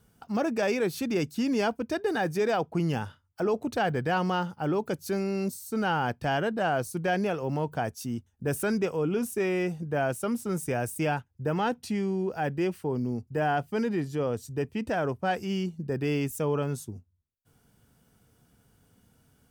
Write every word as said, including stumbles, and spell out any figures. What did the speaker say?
Marigayi Rashid Yakini ya fitar da Najeriya kunya a lokuta da dama a lokacin suna tare da su Daniel Omokachi da Sunday Oliseh da Samson Siasia da Matthew Adefonu da Finidi George da Peter Rufai da dai sauransu.